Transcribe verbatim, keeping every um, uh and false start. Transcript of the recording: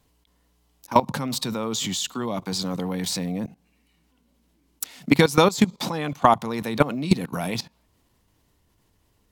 Help comes to those who screw up is another way of saying it. Because those who plan properly, they don't need it, right?